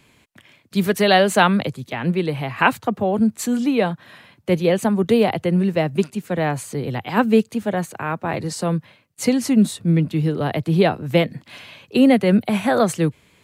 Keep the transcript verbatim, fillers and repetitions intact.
De fortæller alle sammen, at de gerne ville have haft rapporten tidligere, da de alle sammen vurderer, at den ville være vigtig for deres, eller er vigtig for deres arbejde som tilsynsmyndigheder af det her vand. En af dem er Haderslev